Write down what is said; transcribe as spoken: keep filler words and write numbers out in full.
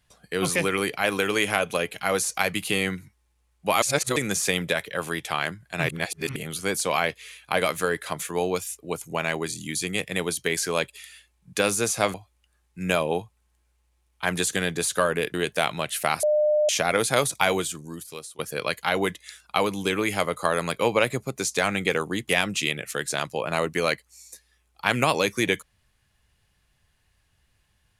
It was okay. literally, I literally had like, I was, I became, well, I was doing the same deck every time and I nested games with it. So I, I got very comfortable with, with when I was using it. And it was basically like, does this have, no, I'm just going to discard it, do it that much faster. Shadow's House, I was ruthless with it. Like I would, I would literally have a card. I'm like, oh, but I could put this down and get a Reap Gamgee in it, for example. And I would be like, I'm not likely to